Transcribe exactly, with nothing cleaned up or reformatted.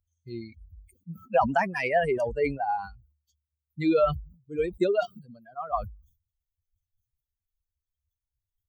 Thì cái động tác này á, thì đầu tiên là như uh, video clip trước á, thì mình đã nói rồi,